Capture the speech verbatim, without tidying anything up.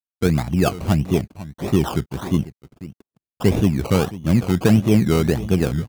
被玛利亚看见，却是不信。这事以后，门徒中间有两个人